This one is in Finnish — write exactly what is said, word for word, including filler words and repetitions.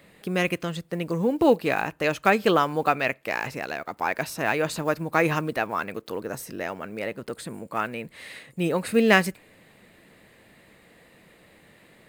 merkit on sitten niin kuin humpuukia, että jos kaikilla on muka merkkejä siellä joka paikassa ja jos sä voit muka ihan mitä vaan niin kuin tulkita silleen oman mielikuvituksen mukaan, niin, niin onko millään sitten